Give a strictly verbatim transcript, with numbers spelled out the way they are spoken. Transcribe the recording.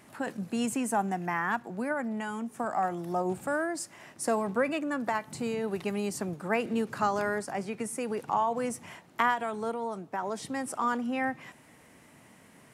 put Beezy's on the map. We're known for our loafers, so we're bringing them back to you. We're giving you some great new colors. As you can see, we always add our little embellishments on here.